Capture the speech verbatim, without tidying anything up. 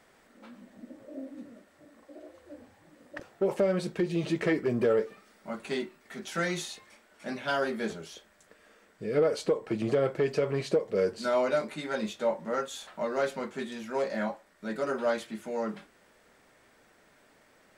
What families of pigeons do you keep then, Derek? I keep Catrice and Harry Vizers. Yeah, how about stock pigeons? You don't appear to have any stock birds? No, I don't keep any stock birds. I race my pigeons right out. They got to race before I